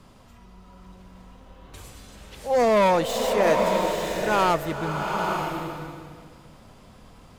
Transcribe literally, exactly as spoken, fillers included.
O, shit! Prawie bym...